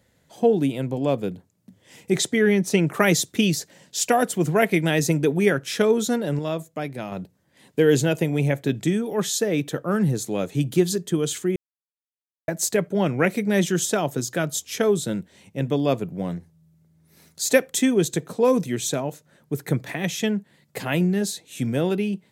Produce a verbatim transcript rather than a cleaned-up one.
holy and beloved. Experiencing Christ's peace starts with recognizing that we are chosen and loved by God. There is nothing we have to do or say to earn His love. He gives it to us freely. That's step one. Recognize yourself as God's chosen and beloved one. Step two is to clothe yourself with compassion, kindness, humility,